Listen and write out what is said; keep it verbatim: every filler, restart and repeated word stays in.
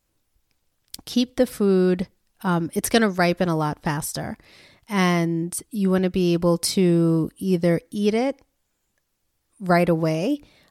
keep the food, um, it's going to ripen a lot faster. And you want to be able to either eat it right away